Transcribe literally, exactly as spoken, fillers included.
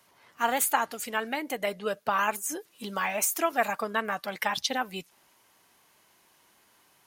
Arrestato finalmente dai due Pards, il maestro verrà condannato al carcere a vita.